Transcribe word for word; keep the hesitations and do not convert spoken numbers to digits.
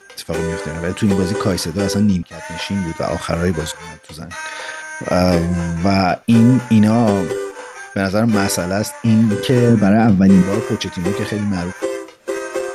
اتفاق میفته، ولی تو این بازی کایسدو اصلا نیمکت نشین بود و آخرای بازی اومد تو زمین و این اینا به نظر مسئله است. این که برای اولین بار پوچتینو که خیلی معروف